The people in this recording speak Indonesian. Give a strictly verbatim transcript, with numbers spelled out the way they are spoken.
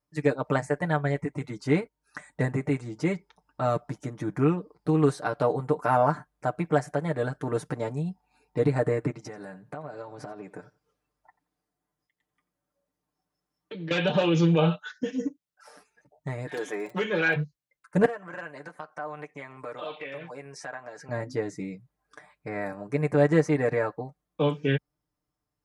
juga ngeplesetin namanya Titi D J, dan Titi D J uh, bikin judul Tulus atau Untuk Kalah, tapi plesetannya adalah Tulus, penyanyi dari Hati-Hati di Jalan. Tahu nggak kamu soal itu? Nggak tahu sumpah. Nah itu sih. Beneran? Beneran beneran itu fakta unik yang baru okay. aku temuin secara nggak sengaja sih. Ya mungkin itu aja sih dari aku. Oke. Okay.